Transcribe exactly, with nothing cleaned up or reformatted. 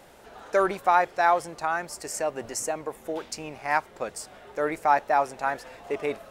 thirty-five thousand times to sell the December fourteen half puts. thirty-five thousand times. They paid